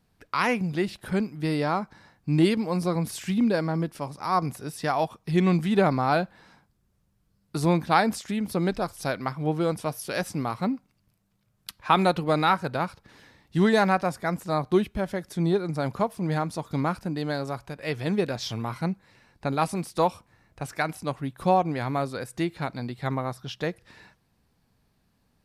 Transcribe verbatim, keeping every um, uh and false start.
eigentlich könnten wir ja neben unserem Stream, der immer mittwochs abends ist, ja auch hin und wieder mal so einen kleinen Stream zur Mittagszeit machen, wo wir uns was zu essen machen. Haben darüber nachgedacht. Julian hat das Ganze dann auch durchperfektioniert in seinem Kopf und wir haben es auch gemacht, indem er gesagt hat, ey, wenn wir das schon machen, dann lass uns doch das Ganze noch recorden. Wir haben also S D-Karten in die Kameras gesteckt.